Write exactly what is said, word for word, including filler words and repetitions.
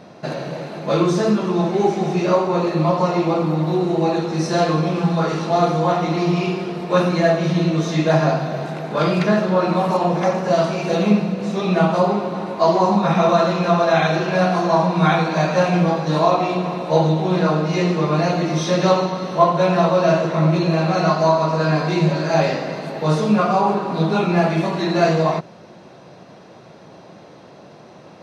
ويسن الوقوف في أول المطر والوضوء والاغتسال منه وإخراج رحله وثيابه ليصيبها. وإن كثر المطر حتى خيف منه سن قول اللهم حوالينا ولا علينا، اللهم على الآكام والضراب وبطون الأودية ومنابت الشجر، ربنا ولا تحملنا ما لا طاقة لنا به الآية. وسن قول مطرنا بفضل الله ورحمته.